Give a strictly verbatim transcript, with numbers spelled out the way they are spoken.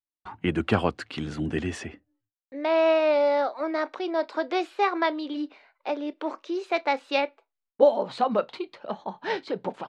et de carottes qu'ils ont délaissées. Mais on a pris notre dessert, Mamie Lee. Elle est pour qui, cette assiette? Oh, ça, ma petite, oh, c'est pour faire